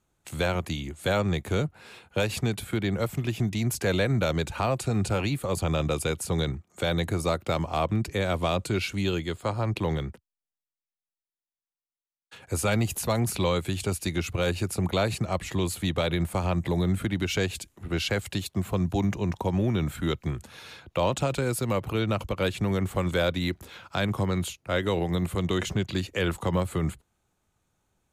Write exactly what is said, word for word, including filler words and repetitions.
Verdi Wernicke rechnet für den öffentlichen Dienst der Länder mit harten Tarifauseinandersetzungen. Wernicke sagte am Abend, er erwarte schwierige Verhandlungen. Es sei nicht zwangsläufig, dass die Gespräche zum gleichen Abschluss wie bei den Verhandlungen für die Beschäftigten von Bund und Kommunen führten. Dort hatte es im April nach Berechnungen von Verdi Einkommenssteigerungen von durchschnittlich elf Komma fünf